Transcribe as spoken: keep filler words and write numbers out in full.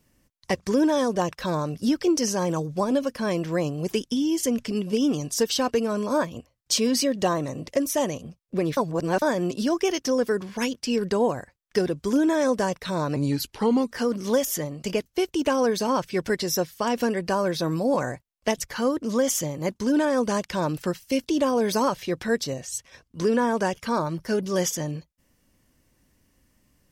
At Blue Nile dot com, you can design a one-of-a-kind ring with the ease and convenience of shopping online. Choose your diamond and setting. When you have fun, you'll get it delivered right to your door. Go to Blue Nile dot com and use promo code LISTEN to get fifty dollars off your purchase of five hundred dollars or more. That's code LISTEN at Blue Nile dot com for fifty dollars off your purchase. Blue Nile dot com, code LISTEN.